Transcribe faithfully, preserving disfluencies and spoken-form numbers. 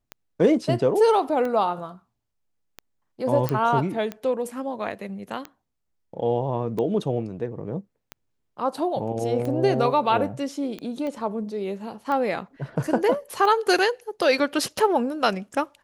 에? 진짜로? 세트로 별로 안 와. 요새 아, 그 다 거기 별도로 사 먹어야 됩니다. 어, 너무 정없는데 그러면? 아, 정 어, 없지. 근데 너가 어. 말했듯이 이게 자본주의의 사, 사회야. 근데 사람들은 또 이걸 또 시켜 먹는다니까?